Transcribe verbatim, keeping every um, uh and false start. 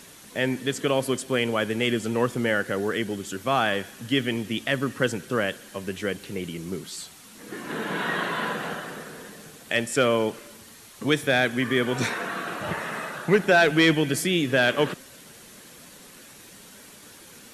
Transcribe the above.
And this could also explain why the natives in North America were able to survive, given the ever-present threat of the dread Canadian moose. And so, with that, we'd be able to, with that, we'd be able to see that, okay,